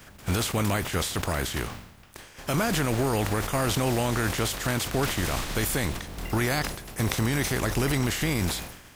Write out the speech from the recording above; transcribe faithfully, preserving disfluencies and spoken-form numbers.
And this one might just surprise you. Imagine a world where cars no longer just transport you. They think, react, and communicate like living machines.